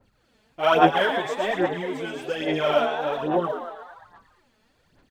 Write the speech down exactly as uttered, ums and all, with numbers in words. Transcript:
Uh, the American Standard uses the, uh, uh, the word